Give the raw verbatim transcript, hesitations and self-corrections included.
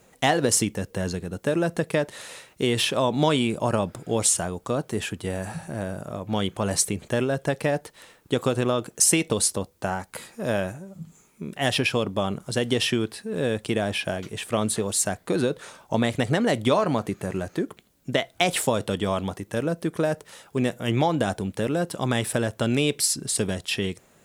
elveszítette ezeket a területeket, és a mai arab országokat, és ugye a mai palesztin területeket gyakorlatilag szétosztották elsősorban az Egyesült Királyság és Franciaország között, amelyeknek nem lett gyarmati területük, de egyfajta gyarmati területük lett, egy mandátum terület, amely felett a Népszövetség